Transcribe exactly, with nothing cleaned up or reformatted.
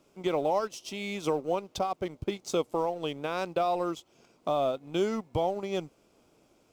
You can get a large cheese or one topping pizza for only nine dollars. Uh, new bone-in